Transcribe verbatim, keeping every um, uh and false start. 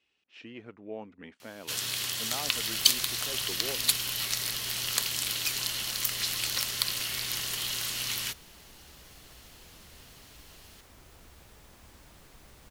She had warned me fairly, and I had refused to take the warning.